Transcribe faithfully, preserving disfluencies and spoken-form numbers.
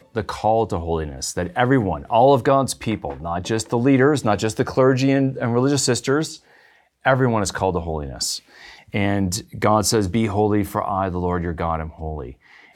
the call to holiness, that everyone, all of God's people, not just the leaders, not just the clergy and, and religious sisters, everyone is called to holiness. And God says, be holy, for I, the Lord your God, am holy.